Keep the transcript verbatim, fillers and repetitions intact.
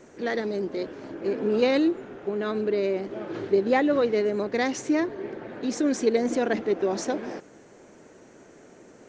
Claramente, eh, Miguel, un hombre de diálogo y de democracia, hizo un silencio respetuoso.